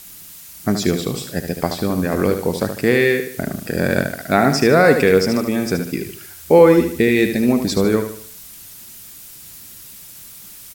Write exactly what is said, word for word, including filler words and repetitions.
Ansiosos, este espacio donde hablo de cosas que, bueno, que dan ansiedad y que a veces no tienen sentido. Hoy eh, tengo un episodio